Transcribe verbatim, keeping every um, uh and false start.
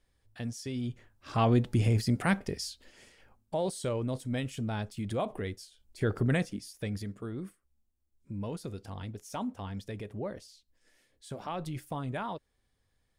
and see how it behaves in practice. Also, not to mention that you do upgrades to your Kubernetes. Things improve most of the time, but sometimes they get worse. So how do you find out